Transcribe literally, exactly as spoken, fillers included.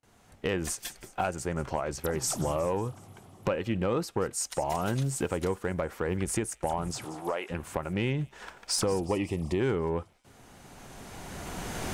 is, as its name implies, very slow. But if you notice where it spawns, if I go frame by frame, you can see it spawns right in front of me. So what you can do